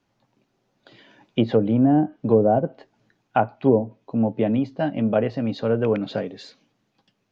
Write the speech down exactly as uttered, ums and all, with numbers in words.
Isolina Godard actuó como pianista en varias emisoras de Buenos Aires.